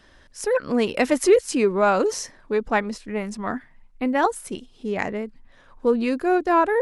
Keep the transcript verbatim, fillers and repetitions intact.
"Certainly, if it suits you, Rose," replied Mister Dinsmore. "And Elsie," he added, "will you go, daughter?"